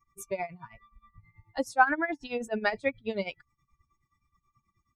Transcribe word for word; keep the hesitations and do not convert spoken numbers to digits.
Fahrenheit. Astronomers use a metric unit